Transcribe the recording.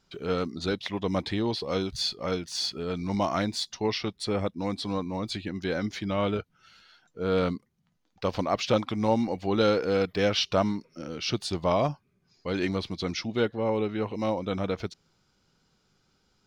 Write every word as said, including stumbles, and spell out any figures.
äh, selbst Lothar Matthäus als, als äh, Nummer eins Torschütze hat neunzehnhundertneunzig im W M-Finale äh, davon Abstand genommen, obwohl er äh, der Stammschütze war, weil irgendwas mit seinem Schuhwerk war oder wie auch immer, und dann hat er